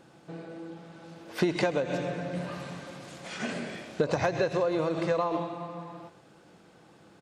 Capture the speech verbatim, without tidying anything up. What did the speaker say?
في كبد. نتحدث أيها الكرام